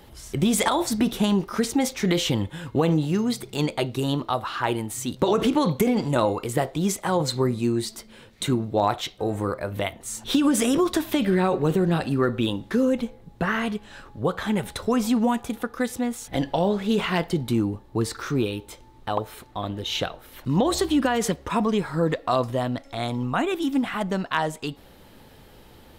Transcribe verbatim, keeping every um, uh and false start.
These elves became Christmas tradition when used in a game of hide and seek. But what people didn't know is that these elves were used to watch over events. He was able to figure out whether or not you were being good, bad, what kind of toys you wanted for Christmas, and all he had to do was create Elf on the Shelf. Most of you guys have probably heard of them and might have even had them as a